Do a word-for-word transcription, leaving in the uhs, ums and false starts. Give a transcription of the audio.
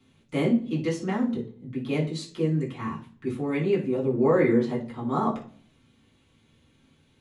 Then he dismounted and began to skin the calf before any of the other warriors had come up.